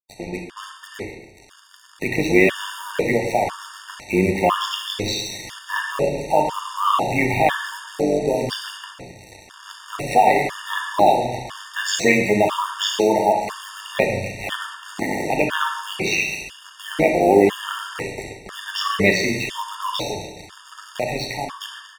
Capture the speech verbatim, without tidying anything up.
Because we have your faith in Christ, that of you have all done. The faith of spring from the Lord of heaven, and the which we have already the message that has come